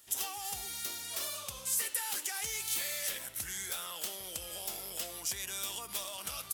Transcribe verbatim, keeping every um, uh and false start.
Trop, c'est archaïque. J'ai plus un rond, rond, rond, rongé de remords.